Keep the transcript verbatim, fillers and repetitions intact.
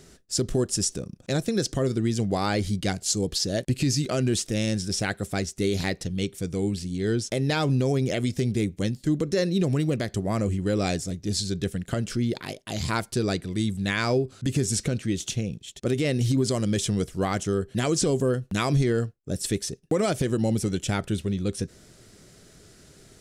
support system. And I think that's part of the reason why he got so upset, because he understands the sacrifice they had to make for those years. And now knowing everything they went through, but then, you know, when he went back to Wano, he realized like, this is a different country. I, I have to like leave now because this country has changed. But again, he was on a mission with Roger. Now it's over. Now I'm here. Let's fix it. One of my favorite moments of the chapter is when he looks at